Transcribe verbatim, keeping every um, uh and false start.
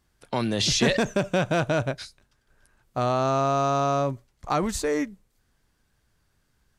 on this shit? uh, I would say